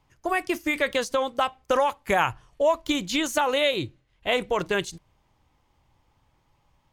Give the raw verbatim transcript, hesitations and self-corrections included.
Como é que fica a questão da troca? O que diz a lei? É importante